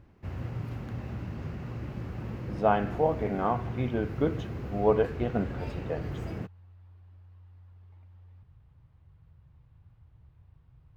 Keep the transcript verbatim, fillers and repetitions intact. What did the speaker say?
Sein Vorgänger Friedel Gütt wurde Ehrenpräsident.